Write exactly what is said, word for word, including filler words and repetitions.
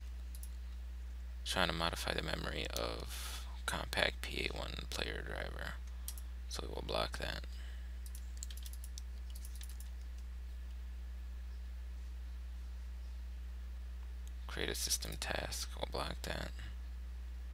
Trying to modify the memory of Compaq P A one player driver, so we will block that. Create a system task, we'll block that.